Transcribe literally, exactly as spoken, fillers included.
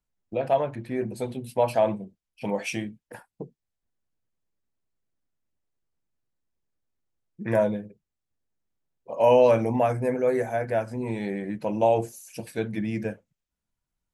لا اتعمل كتير بس انتوا ما بتسمعش عنهم عشان وحشين. يعني اه اللي هم عايزين يعملوا اي حاجه، عايزين ي- يطلعوا في شخصيات جديده.